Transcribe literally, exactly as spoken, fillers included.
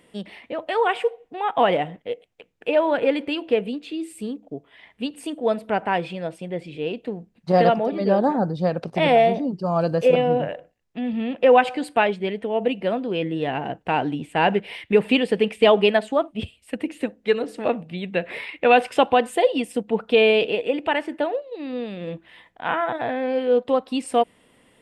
Eu, eu acho uma. Olha, eu, ele tem o quê? vinte e cinco vinte e cinco anos pra estar agindo assim desse jeito? Já Pelo era pra amor ter de Deus, né? melhorado, já era pra ter virado É, gente uma hora dessa da vida. eu. Uhum, eu acho que os pais dele estão obrigando ele a estar ali, sabe? Meu filho, você tem que ser alguém na sua vida. Você tem que ser alguém na sua vida. Eu acho que só pode ser isso, porque e- ele parece tão. hum, Ah, eu tô aqui só.